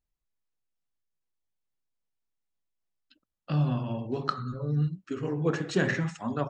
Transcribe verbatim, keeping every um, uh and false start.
呃，我可能比如说，如果是健身房的